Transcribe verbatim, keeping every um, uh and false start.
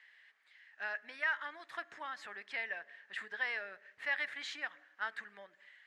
Euh, mais il y a un autre point sur lequel je voudrais euh, faire réfléchir hein, tout le monde.